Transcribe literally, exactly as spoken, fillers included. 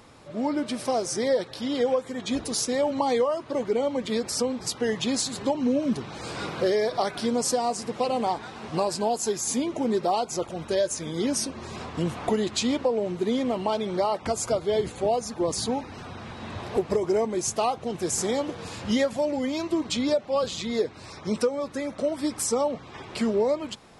orgulho de fazer aqui, eu acredito ser o maior programa de redução de desperdícios do mundo, é, aqui na Ceasa do Paraná. Nas nossas cinco unidades acontecem isso, em Curitiba, Londrina, Maringá, Cascavel e Foz do Iguaçu. O programa está acontecendo e evoluindo dia após dia. Então eu tenho convicção que o ano de